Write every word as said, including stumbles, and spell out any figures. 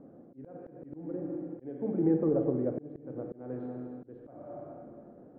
y dar certidumbre en el cumplimiento de las obligaciones internacionales de España.